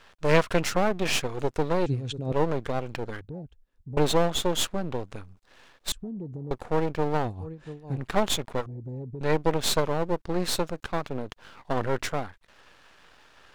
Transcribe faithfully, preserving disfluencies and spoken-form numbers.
They have contrived to show that the lady has not only got into their debt, but has also swindled them, swindled them according to law, and consequently they have been able to set all the police of the continent on her track.